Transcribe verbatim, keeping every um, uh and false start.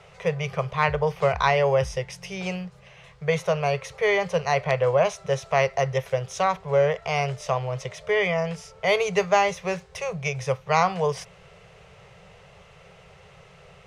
could be compatible for i O S sixteen. Based on my experience on iPadOS, despite a different software and someone's experience, any device with two gigs of RAM will